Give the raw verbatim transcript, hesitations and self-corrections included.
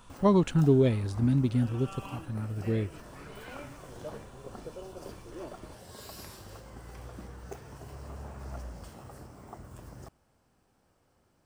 Fargo turned away as the men began to lift the coffin out of the grave.